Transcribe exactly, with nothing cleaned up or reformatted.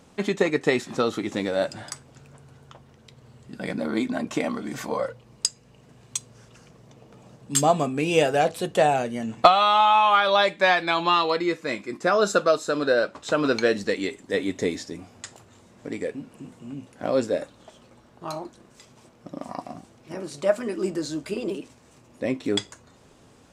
Why don't you take a taste and tell us what you think of that? You're like, I've never eaten on camera before. Mamma mia, that's Italian. Oh, I like that. Now, Ma, what do you think? And tell us about some of the some of the veg that you that you're tasting. What do you got? Mm-hmm. How is that? Well, oh. That was definitely the zucchini. Thank you.